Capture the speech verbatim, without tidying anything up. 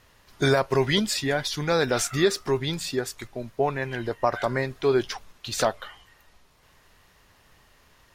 La provincia es una de las diez provincias que componen el departamento de Chuquisaca.